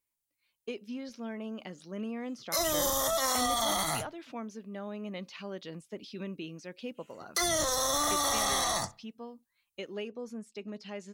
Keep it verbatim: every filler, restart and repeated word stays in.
It views learning as linear in structure and neglects the other forms of knowing and intelligence that human beings are capable of. It standardizes people, it labels and stigmatizes